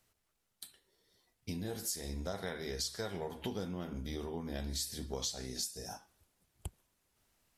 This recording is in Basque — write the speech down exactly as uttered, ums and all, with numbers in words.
Inertzia indarrari esker lortu genuen bihurgunean istripua saihestea.